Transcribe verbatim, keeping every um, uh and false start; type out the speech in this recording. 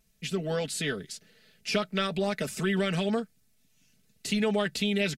the World Series. Chuck Knobloch, a three-run homer. Tino Martinez